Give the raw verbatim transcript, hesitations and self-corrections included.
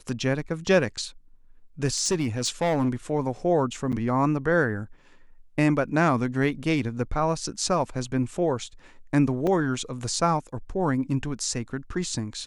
the Jeddak of Jeddaks. This city has fallen before the hordes from beyond the barrier, and but now the great gate of the palace itself has been forced, and the warriors of the south are pouring into its sacred precincts.